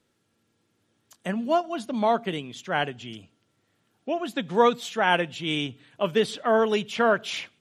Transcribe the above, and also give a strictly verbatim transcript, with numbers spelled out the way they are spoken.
And what was the marketing strategy? What was the growth strategy of this early church?